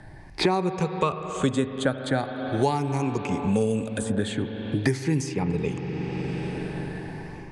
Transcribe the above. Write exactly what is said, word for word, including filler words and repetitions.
ꯆꯥꯕ ꯊꯛꯄ ꯐꯤꯖꯦꯠ ꯆꯥꯛꯆꯥ ꯋꯥ ꯉꯥꯡꯕꯒꯤ ꯃꯑꯣꯡ ꯑꯁꯤꯗꯁꯨ ꯗꯤꯐꯔꯦꯟꯁ ꯌꯥꯝꯅ ꯂꯩ꯫